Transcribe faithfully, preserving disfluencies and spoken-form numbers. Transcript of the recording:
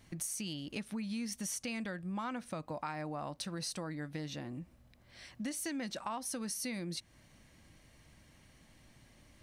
see if we use the standard monofocal I O L to restore your vision. This image also assumes